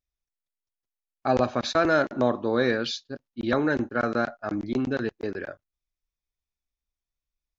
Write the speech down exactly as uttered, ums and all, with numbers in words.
A la façana nord-oest hi ha una entrada amb llinda de pedra.